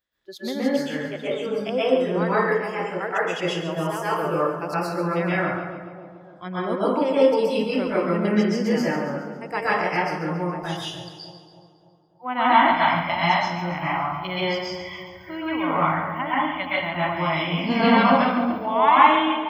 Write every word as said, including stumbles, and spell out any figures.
This minister is aid to the martyred Archbishop of El Salvador, Oscar Romero. On the local cable T V program Women's News Hour, I got to ask her more questions. What I'd like to ask you about is who you are. How did you get that way? You know, why